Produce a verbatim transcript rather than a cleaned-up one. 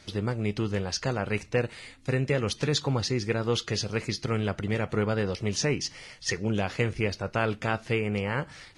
de magnitud en la escala Richter frente a los tres coma seis grados que se registró en la primera prueba de dos mil seis. Según la agencia estatal K C N A,